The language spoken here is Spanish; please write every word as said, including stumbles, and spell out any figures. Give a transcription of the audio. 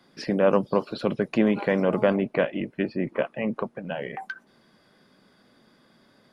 Designaron profesor de química inorgánica y física en Copenhague.